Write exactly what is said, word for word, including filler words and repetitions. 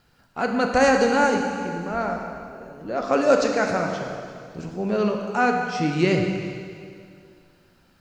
עד מתי אדוני? מה? לא יכול להיות שככה עכשיו. הוא אומר לו, עד שיהיה